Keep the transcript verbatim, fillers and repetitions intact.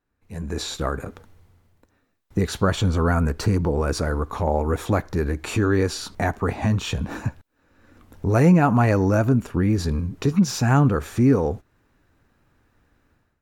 in this startup. The expressions around the table, as I recall, reflected a curious apprehension. Laying out my eleventh reason didn't sound or feel